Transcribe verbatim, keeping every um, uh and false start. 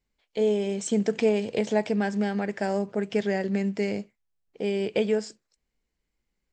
Eh, siento que es la que más me ha marcado porque realmente eh, ellos